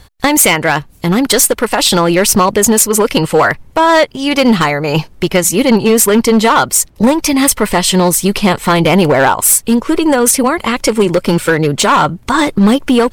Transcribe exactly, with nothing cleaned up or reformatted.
I'm Sandra, and I'm just the professional your small business was looking for. But you didn't hire me because you didn't use LinkedIn Jobs. LinkedIn has professionals you can't find anywhere else, including those who aren't actively looking for a new job, but might be open